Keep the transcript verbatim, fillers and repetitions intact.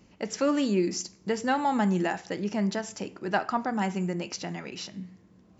It's fully used, there's no more money left that you can just take without compromising the next generation.